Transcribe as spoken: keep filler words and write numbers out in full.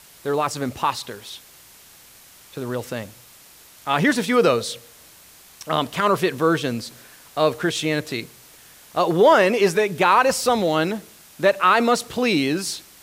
There are lots of imposters to the real thing. Uh, here's a few of those um, counterfeit versions of Christianity. Uh, one is that God is someone that I must please